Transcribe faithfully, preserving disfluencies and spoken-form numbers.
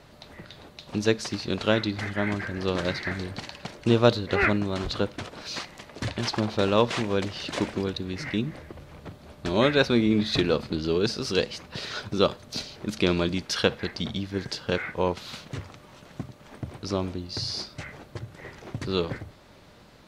Und sechs, die und drei, die ich reinmachen kann. So, erstmal hier. Ne, warte, davon war eine Treppe. Erstmal verlaufen, weil ich gucken wollte, wie es ging. Und erstmal gegen die Tür laufen. So ist es recht. So, jetzt gehen wir mal die Treppe, die Evil Trap of Zombies. So.